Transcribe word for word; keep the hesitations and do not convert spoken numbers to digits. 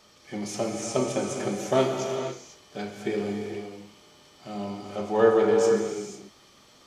in some, some sense, confront that feeling um, of wherever this is